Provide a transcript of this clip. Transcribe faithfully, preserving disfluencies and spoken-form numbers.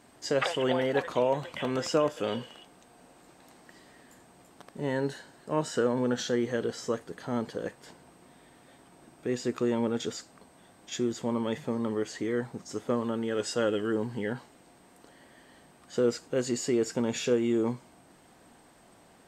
Successfully made a call from the cell phone. And also I'm going to show you how to select a contact. Basically I'm going to just choose one of my phone numbers here. It's the phone on the other side of the room here. So it's, as you see, it's going to show you